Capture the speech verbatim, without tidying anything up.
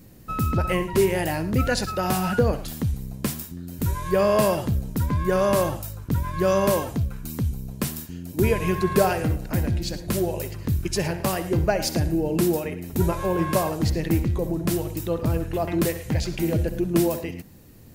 Mä en tiedä mitä sä tahdot. Joo, joo, joo. Weird Hill to Die on, ainakin sä kuolit. Itsehän aion väistää nuo luodit. Kun mä olin valmis, ne rikko mun muotit. On ainutlaatuinen käsikirjoitettu nuotit.